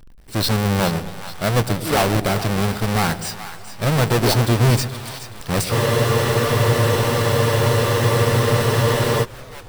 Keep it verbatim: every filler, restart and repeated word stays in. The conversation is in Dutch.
Het is een man, hè, want de vrouw wordt uit een man gemaakt. Hè, maar dat is natuurlijk niet het